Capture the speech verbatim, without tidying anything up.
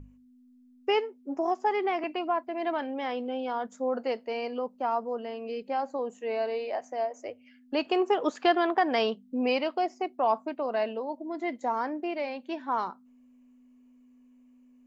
फिर बहुत सारी नेगेटिव बातें मेरे मन में आई, नहीं यार छोड़ देते हैं, लोग क्या बोलेंगे, क्या सोच रहे हैं, अरे ऐसे ऐसे। लेकिन फिर उसके बाद मैंने कहा नहीं, मेरे को इससे प्रॉफिट हो रहा है, लोग मुझे जान भी रहे हैं कि हाँ।